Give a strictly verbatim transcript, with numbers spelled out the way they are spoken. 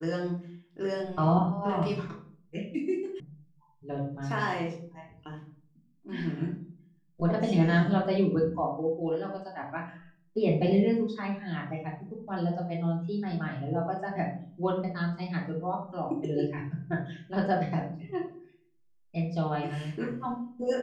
เรื่องเรื่องอ๋เรื่องอที่ผ่านเลิศมาใช่กใช่ค่ะอือหือโอ้โอเคถ้าเป็นอย่างนั้นนะเราจะอยู่บนเกาะโกโกแล้วเราก็จะแบบว่าเปลี่ยนไปเรื่อยๆทุกชายหาดเลยค่ะทุกๆวันเราจะไปนอนที่ใหม่ๆแล้วเราก็จะแบบวนไปตามชายหาดจนรอบเกาะไปเลยค่ะเราจะแบบ enjoy มากรู้ค่ะ